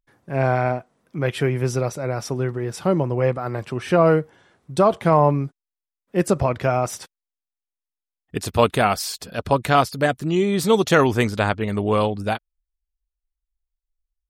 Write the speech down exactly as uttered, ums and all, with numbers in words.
Uh, make sure you visit us at our salubrious home on the web, unnatural show dot com. It's a podcast. It's a podcast. A podcast about the news and all the terrible things that are happening in the world that